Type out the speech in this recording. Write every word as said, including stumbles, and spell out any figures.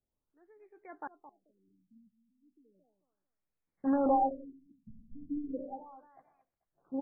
No sé si eso te ha pasado. Mira,